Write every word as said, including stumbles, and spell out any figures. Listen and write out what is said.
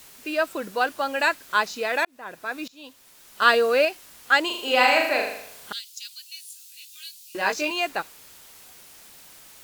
भारतीय फुटबॉल पंगडाक आशियाडाक धाडपाविशीं आय ओ ए आनी ए आय एफ एफ हांचे मदली झगडी पळोवन निराशेणी येता.